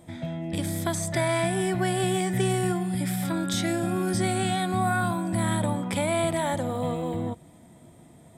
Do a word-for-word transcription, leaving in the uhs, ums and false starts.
If I stay with you, if I'm choosing wrong, I don't care at all.